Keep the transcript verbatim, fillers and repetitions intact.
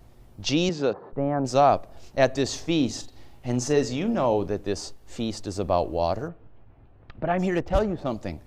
Jesus stands up at this feast and says, you know that this feast is about water, but I'm here to tell you something.